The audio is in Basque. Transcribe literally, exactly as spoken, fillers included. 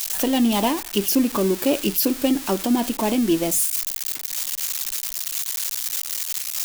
Gaztelaniara itzuliko luke itzulpen automatikoaren bidez.